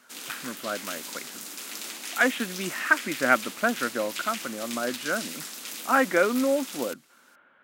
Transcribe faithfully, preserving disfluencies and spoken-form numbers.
replied my acquaintance. I should be happy to have the pleasure of your company on my journey. I go northward.